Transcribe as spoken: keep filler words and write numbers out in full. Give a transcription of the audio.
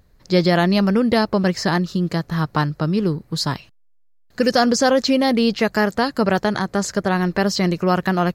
Jajarannya menunda pemeriksaan hingga tahapan pemilu usai. Kedutaan Besar China di Jakarta keberatan atas keterangan pers yang dikeluarkan oleh